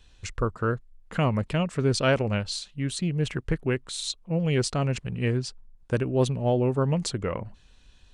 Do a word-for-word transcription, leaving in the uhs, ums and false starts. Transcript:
Perker. Come, account for this idleness. You see, Mister Pickwick's only astonishment is that it wasn't all over months ago.